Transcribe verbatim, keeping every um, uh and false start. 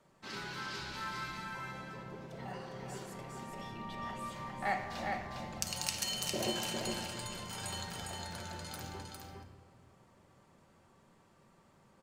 This is, this is a huge mess. All right, all right.